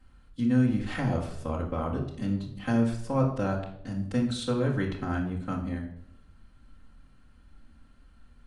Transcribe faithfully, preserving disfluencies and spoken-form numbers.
You know you have thought about it, and have thought that, and think so every time you come here.